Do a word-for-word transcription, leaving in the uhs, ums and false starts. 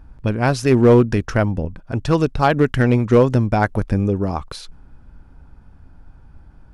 but as they rowed they trembled, until the tide returning drove them back within the rocks.